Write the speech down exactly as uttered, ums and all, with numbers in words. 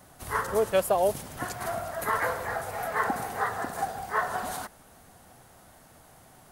Gut, hörst du auf?